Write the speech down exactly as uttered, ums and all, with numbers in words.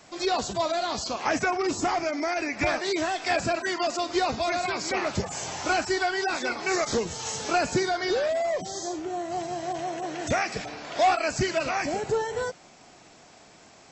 Dios poderoso. I said we serve a mighty God. Te dije que servimos un Dios poderoso. Recibe milagros. Recibe milagros. Take it. Oh, recíbela.